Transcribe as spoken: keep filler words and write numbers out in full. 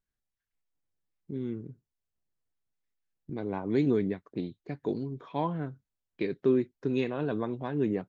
Ừm. Mà làm với người Nhật thì chắc cũng khó ha? Kiểu, tui tui nghe nói là văn hóa người Nhật